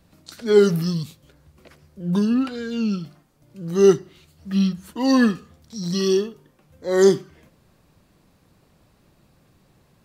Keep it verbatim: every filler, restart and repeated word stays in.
seven grade was before that I